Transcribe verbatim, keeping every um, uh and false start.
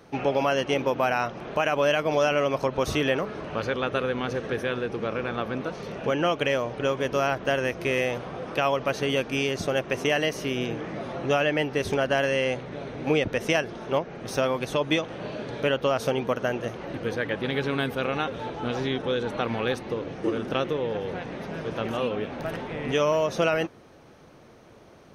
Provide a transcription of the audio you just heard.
Un poco más de tiempo para, para poder acomodarlo lo mejor posible, ¿no? ¿Va a ser la tarde más especial de tu carrera en las ventas? Pues no creo, creo que todas las tardes que, que hago el paseillo aquí son especiales y indudablemente es una tarde muy especial, ¿no? Es algo que es obvio, pero todas son importantes. Y pese a que tiene que ser una encerrona, no sé si puedes estar molesto por el trato o te han dado bien. Yo solamente